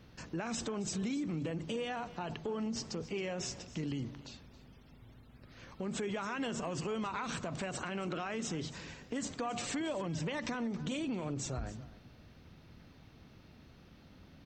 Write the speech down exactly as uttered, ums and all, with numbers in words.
Lasst uns lieben, denn er hat uns zuerst geliebt. Und für Johannes aus Römer acht, ab Vers einunddreißig, ist Gott für uns? Wer kann gegen uns sein?